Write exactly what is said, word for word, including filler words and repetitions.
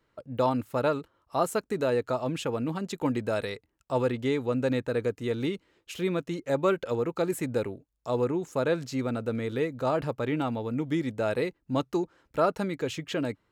Don Farrell ಆಸಕ್ತಿದಾಯಕ ಅಂಶವನ್ನು ಹಂಚಿಕೊಂಡಿದ್ದಾರೆ, ಅವರಿಗೆ ಒಂದನೇ ತರಗತಿಯಲ್ಲಿ ಶ್ರೀಮತಿ ಎಬರ್ಟ್ ಅವರು ಕಲಿಸಿದ್ದರು, ಅವರು ಫರೆಲ್ ಜೀವನದ ಮೇಲೆ ಗಾಢ ಪರಿಣಾಮವನ್ನು ಬೀರಿದ್ದಾರೆ ಮತ್ತು ಪ್ರಾಥಮಿಕ ಶಿಕ್ಷಣಕ್ಕೆ